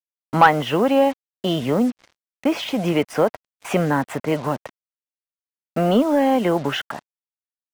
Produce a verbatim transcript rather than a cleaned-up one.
Маньчжурия, июнь тысяча девятьсот семнадцатый год. Милая Любушка,